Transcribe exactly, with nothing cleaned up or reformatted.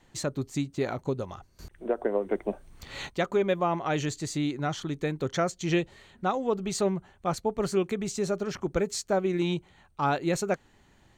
sa tu cítite ako doma. Ďakujem veľmi pekne. Ďakujeme vám aj, že ste si našli tento čas. Čiže na úvod by som vás poprosil, keby ste sa trošku predstavili a ja sa tak